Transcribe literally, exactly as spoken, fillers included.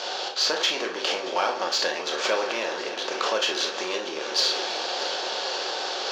Such either became wild Mustangs or fell again into the clutches of the Indians.